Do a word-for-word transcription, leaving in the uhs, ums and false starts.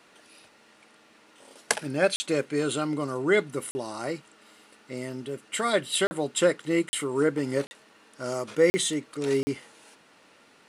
And that step is I'm going to rib the fly, and I've tried several techniques for ribbing it. Uh, basically,